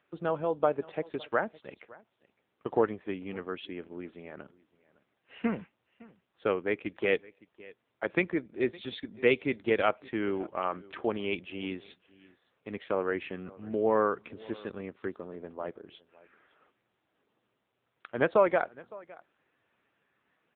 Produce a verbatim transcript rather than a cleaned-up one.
was now held by the Texas rat snake, according to the University of Louisiana. Hmm. So they could get, I think it's just, they could get up to um, twenty-eight G's in acceleration more consistently and frequently than vipers. And that's all I got.